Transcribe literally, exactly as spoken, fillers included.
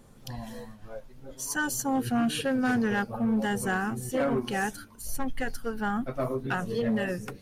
cinq cent vingt chemin de la Combe d'Azard, zéro quatre, cent quatre-vingts à Villeneuve